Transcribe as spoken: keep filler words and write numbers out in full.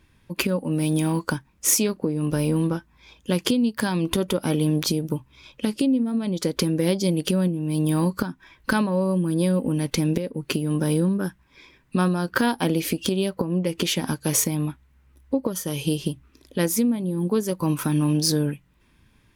ukiwa umenyooka, sio kuyumba yumba. Lakini kama mtoto alimjibu, lakini mama, nitatembeaje nikiwa nimenyooka kama wewe mwenyewe unatembea ukiyumba yumba? Mama Kaa alifikiria kwa muda kisha akasema, uko sahihi, lazima niongoze kwa mfano mzuri.